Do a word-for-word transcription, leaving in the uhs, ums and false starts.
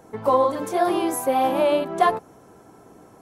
Gold until you say duck.